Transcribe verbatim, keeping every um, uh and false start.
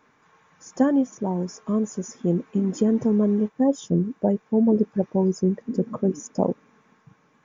Stanislaus answers him in gentlemanly fashion by formally proposing to Crystal.